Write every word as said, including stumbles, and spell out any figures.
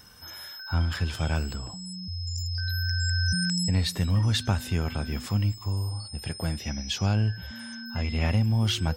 Ángel Faraldo, en este nuevo espacio radiofónico de frecuencia mensual airearemos